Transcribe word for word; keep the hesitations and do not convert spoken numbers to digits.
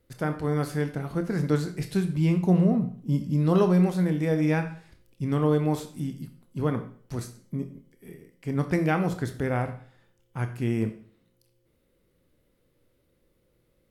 están pudiendo hacer el trabajo de tres. Entonces, esto es bien común y, y no lo vemos en el día a día y no lo vemos y, y, y bueno, pues eh, que no tengamos que esperar a que